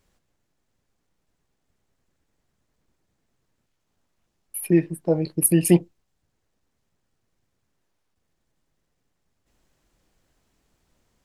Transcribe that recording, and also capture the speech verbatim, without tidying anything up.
Sí, sí, está difícil, sí.